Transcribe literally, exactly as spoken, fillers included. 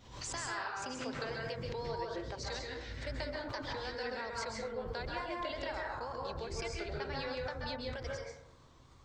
sin importar el tiempo de gestación, frente al contagio, dándoles una opción voluntaria de teletrabajo y, por cierto, les da mayor también protección.